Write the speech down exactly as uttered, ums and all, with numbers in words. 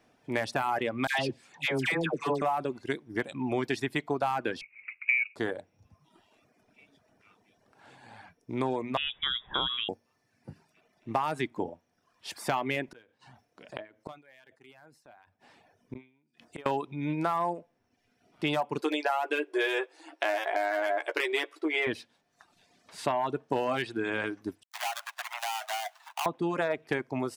nesta área, mas enfrenta, por outro lado, muitas dificuldades. Que no nosso básico, especialmente quando eu era criança, eu não tinha a oportunidade de uh, aprender português. Só depois de, de chegar a determinada altura que comecei